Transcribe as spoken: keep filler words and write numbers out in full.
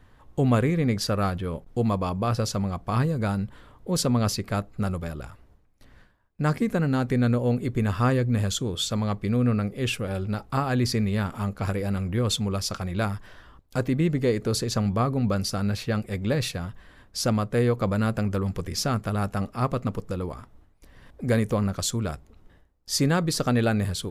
o maririnig sa radyo o mababasa sa mga pahayagan o sa mga sikat na nobela. Nakita na natin na noong ipinahayag ni Jesus sa mga pinuno ng Israel na aalisin niya ang kaharian ng Diyos mula sa kanila at ibibigay ito sa isang bagong bansa na siyang Iglesia sa Mateo Kabanatang dalawampu't isa, talatang apat na put dalawa. Ganito ang nakasulat. Sinabi sa kanila ni Jesus,